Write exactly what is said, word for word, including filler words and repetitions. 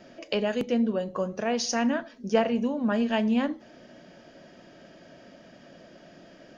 eragiten duen kontraesana jarri du mahai gainean.